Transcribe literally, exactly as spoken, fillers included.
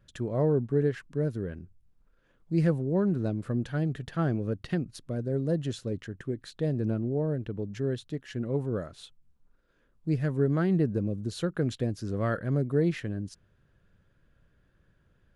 to our British brethren. We have warned them from time to time of attempts by their legislature to extend an unwarrantable jurisdiction over us. We have reminded them of the circumstances of our emigration and